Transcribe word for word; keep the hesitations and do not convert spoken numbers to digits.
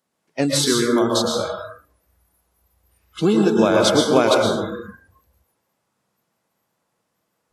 and cerium oxide. Clean the glass with glass cleaner.